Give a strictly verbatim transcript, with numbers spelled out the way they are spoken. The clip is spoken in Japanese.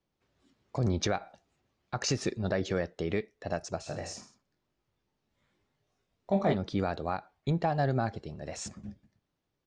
こんにちは。アクシスの代表をやっている多田翼です。今回のキーワードはインターナルマーケティングです。